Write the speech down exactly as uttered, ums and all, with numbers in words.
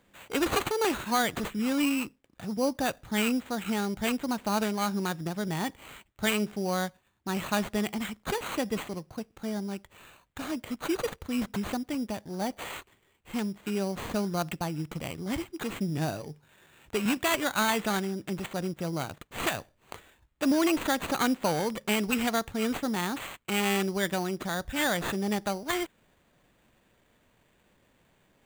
it was just on my heart, just really, I woke up praying for him, praying for my father-in-law, whom I've never met, praying for my husband, and I just said this little quick prayer. I'm like, God, could you just please do something that lets him feel so loved by you today? Let him just know that you've got your eyes on him, and just let him feel loved. So the morning starts to unfold, and we have our plans for Mass, and we're going to our parish. And then at the last